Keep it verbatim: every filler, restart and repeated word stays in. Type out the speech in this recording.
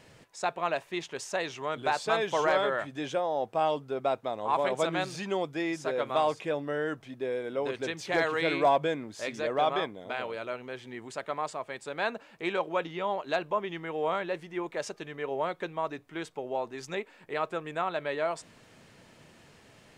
Ça prend l'affiche le seize juin, le Batman seize Forever. Juin, puis déjà, on parle de Batman. On en va, on va semaine, nous inonder de Val Kilmer, puis de l'autre, le petit gars qui fait le Robin aussi. Exactement. Le Robin, hein, ben oui, alors imaginez-vous, ça commence en fin de semaine. Et Le Roi Lion, l'album est numéro un, la vidéocassette est numéro un. Que demander de plus pour Walt Disney? Et en terminant, la meilleure...